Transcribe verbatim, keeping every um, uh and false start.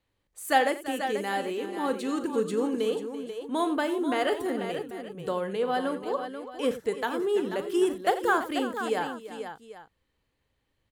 سڑک کے کنارے موجود ہجوم نے ممبئی میراتھن میں دوڑنے والوں کو اختتامی لکیر تک آفرین کیا۔